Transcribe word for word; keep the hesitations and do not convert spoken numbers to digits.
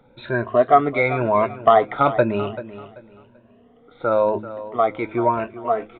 just going to click on the game you want by company. So, like, if you want, like,